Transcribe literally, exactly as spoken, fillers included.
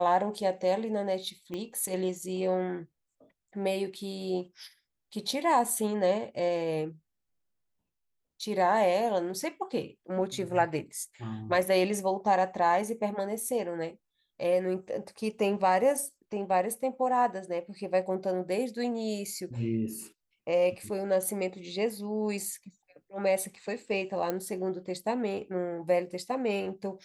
falaram que até ali na Netflix eles iam meio que, que tirar, assim, né? É, tirar ela, não sei por quê, o motivo lá deles. Ah, Mas daí eles voltaram atrás e permaneceram, né? É, no entanto, que tem várias, tem várias temporadas, né? Porque vai contando desde o início, isso. é, que foi o nascimento de Jesus, que foi a promessa que foi feita lá no Segundo Testamento, no Velho Testamento.